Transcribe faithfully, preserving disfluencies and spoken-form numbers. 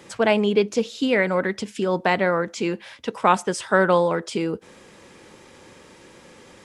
It's what I needed to hear in order to feel better or to to cross this hurdle or to